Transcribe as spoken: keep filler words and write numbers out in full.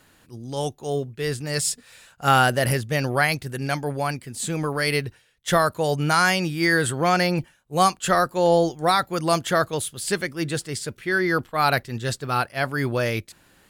local business uh, that has been ranked the number one consumer-rated charcoal nine years running. Lump charcoal, Rockwood lump charcoal specifically, just a superior product in just about every way.